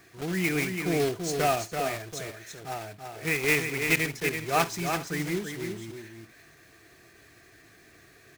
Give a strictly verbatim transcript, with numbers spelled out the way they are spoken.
really, really cool, cool stuff, stuff planned. planned. So, uh, uh, hey, as we get into the off-season previews, we, we